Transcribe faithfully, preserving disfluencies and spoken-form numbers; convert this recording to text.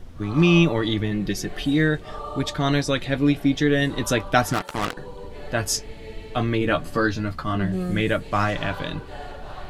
Me or even Disappear, which Connor's like heavily featured in. It's like, that's not Connor. That's a made up version of Connor, mm-hmm. made up by Evan.